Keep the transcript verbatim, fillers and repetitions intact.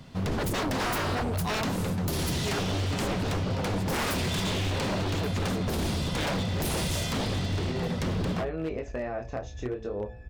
a timeline of only if they are attached to a door.